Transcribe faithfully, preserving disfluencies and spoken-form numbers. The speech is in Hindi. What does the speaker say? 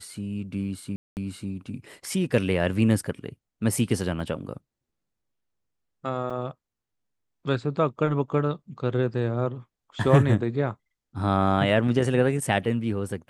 C D C D C D C कर ले यार, वीनस कर ले। मैं सी के साथ जाना चाहूंगा। आ, वैसे तो अक्कड़ बक्कड़ कर रहे थे यार, श्योर नहीं थे क्या? हाँ यार, मुझे ऐसा लग रहा था कि सैटर्न भी हो सकता